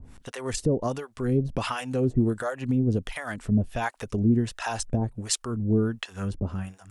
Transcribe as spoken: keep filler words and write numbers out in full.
That there were still other Braves behind those who regarded me was apparent from the fact that the leaders passed back whispered word to those behind them.